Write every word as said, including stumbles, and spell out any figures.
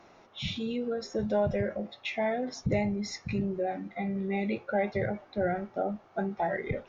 She was the daughter of Charles Dennis Kingdon and Mary Carter of Toronto, Ontario.